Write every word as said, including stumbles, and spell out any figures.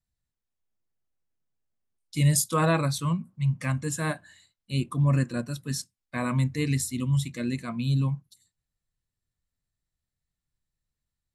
Tienes toda la razón, me encanta esa, eh, como retratas, pues claramente el estilo musical de Camilo.